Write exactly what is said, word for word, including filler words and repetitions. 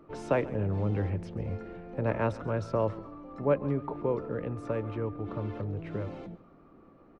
Excitement and wonder hits me, and I ask myself, what new quote or inside joke will come from the trip?